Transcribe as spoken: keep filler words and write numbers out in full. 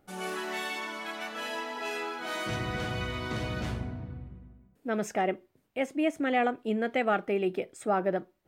നമസ്കാരം. S B S Malayalam ഇന്നത്തെ വാർത്തയിലേക്ക് സ്വാഗതം.